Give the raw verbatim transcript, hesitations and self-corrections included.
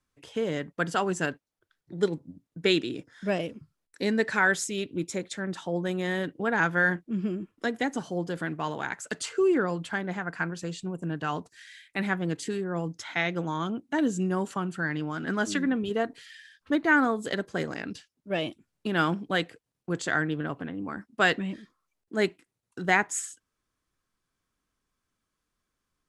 kid, but it's always a little baby. Right. In the car seat, we take turns holding it, whatever. Mm-hmm. Like that's a whole different ball of wax. A two-year-old trying to have a conversation with an adult and having a two-year-old tag along, that is no fun for anyone unless mm-hmm. you're going to meet at McDonald's at a Playland. Right. You know, like, which aren't even open anymore. But right. like, that's